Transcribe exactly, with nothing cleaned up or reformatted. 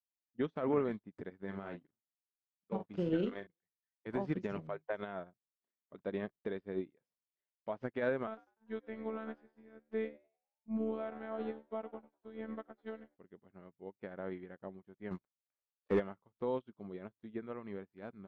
Yo salgo el veintitrés de mayo, Ok, oficialmente. Es decir, ya no oficial. falta nada. Faltarían trece días. Pasa que además yo tengo la necesidad de mudarme a Valledupar cuando estoy en vacaciones, porque pues no me puedo quedar a vivir acá mucho tiempo. Sería más costoso y como ya no estoy yendo a la universidad, no